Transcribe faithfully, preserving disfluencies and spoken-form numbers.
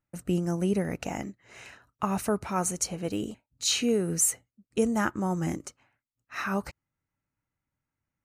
of being a leader again. Offer positivity. Choose in that moment, how can